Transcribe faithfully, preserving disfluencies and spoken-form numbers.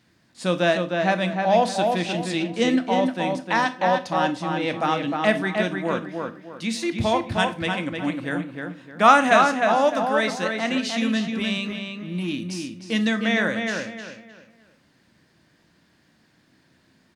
So that, so that having, having all sufficiency, all sufficiency in all in things, all things at, at all times, you may abound in every good, every good word. word. Do you see Do you Paul, see Paul kind of making, kind of a, point point here? here? God has, God has all the grace all that any human, human being, being needs in their in marriage. Their marriage.